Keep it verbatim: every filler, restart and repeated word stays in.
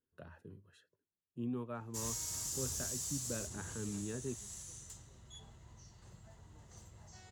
قهوه می باشد. این نوع قهوه ها با تأکید بر اهمیت